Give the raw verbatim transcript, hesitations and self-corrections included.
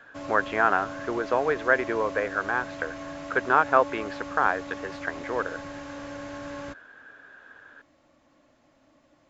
Morgiana, who was always ready to obey her master, could not help being surprised at his strange order.